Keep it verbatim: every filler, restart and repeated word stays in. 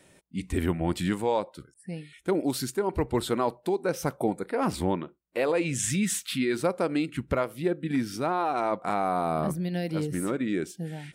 E teve um monte de voto. Sim. Então, o sistema proporcional, toda essa conta, que é uma zona, ela existe exatamente para viabilizar a, as minorias. As minorias. Exato.